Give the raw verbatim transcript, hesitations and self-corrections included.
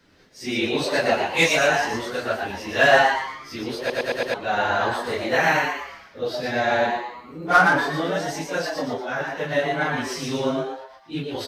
Si buscas la riqueza, si buscas la felicidad, si buscas la austeridad, o sea, vamos, no necesitas como tal tener una misión y pues